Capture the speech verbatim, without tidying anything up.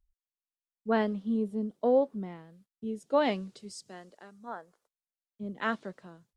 When he's an old man, he's going to spend a month in Africa.